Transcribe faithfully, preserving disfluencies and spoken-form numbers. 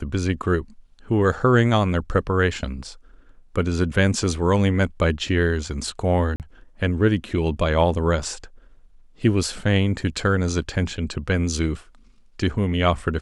the busy group, who were hurrying on their preparations, but his advances were only met by jeers and scorn, and ridiculed by all the rest. He was fain to turn his attention to Ben Zoof, to whom he offered a